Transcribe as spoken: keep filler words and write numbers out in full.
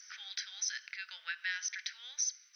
Cool tools at Google Webmaster Tools.